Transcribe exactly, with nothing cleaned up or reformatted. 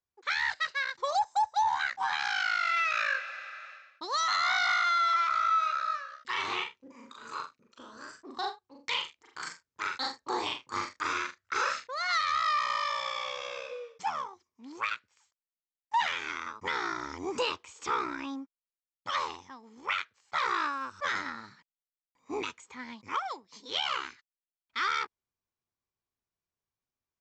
Next time. Next time. Oh, yeah.